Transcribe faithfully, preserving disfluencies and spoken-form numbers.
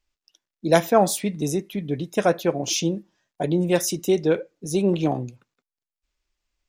Il a fait ensuite des études de littérature en Chine à l'université de Zhejiang.